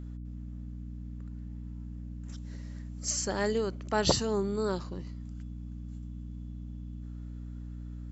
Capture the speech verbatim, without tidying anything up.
салют пошел на хуй